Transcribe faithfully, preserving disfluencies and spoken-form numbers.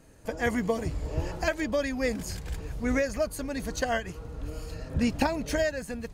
For everybody. Everybody wins. We raise lots of money for charity. The town traders and the